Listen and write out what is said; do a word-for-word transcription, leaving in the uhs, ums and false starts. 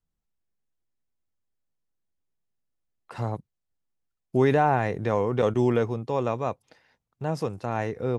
ครับอุ้ยได้เดี๋ยวเดี๋ยวดูเลยคุณต้นแล้วแบบน่าสนใจเออ